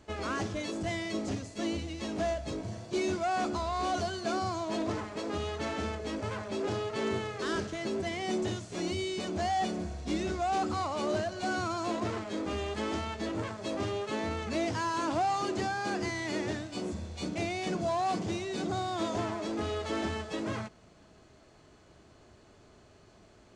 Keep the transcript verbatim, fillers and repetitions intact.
I can't stand to see that you are all alone. I can't stand to see that you are all alone. May I hold your hands and walk you home.